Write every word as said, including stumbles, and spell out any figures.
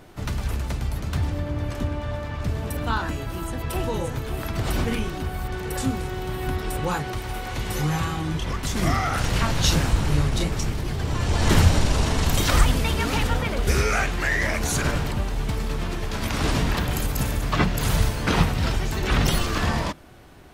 Five, four, three, two, one. Round two. Capture the objective. Tightening your capability. Let me answer.